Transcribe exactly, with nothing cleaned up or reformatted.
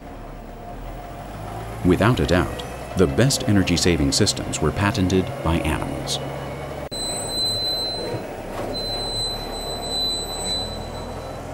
Without a doubt, the best energy-saving systems were patented by animals.